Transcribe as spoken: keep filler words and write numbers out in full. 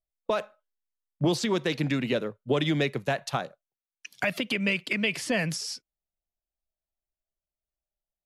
but we'll see what they can do together. What do you make of that tie-up? I think it make it makes sense.